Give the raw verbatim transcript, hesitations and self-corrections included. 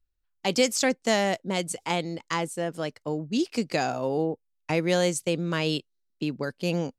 I did start the meds, and as of like a week ago, I realized they might be working